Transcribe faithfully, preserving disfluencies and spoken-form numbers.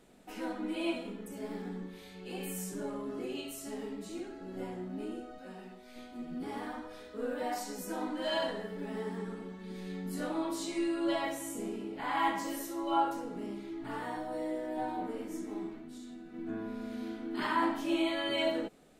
Coming down, it slowly turned, you let me burn, and now we're ashes on the ground. Don't you ever say I just walked away, I will always want you. I can't live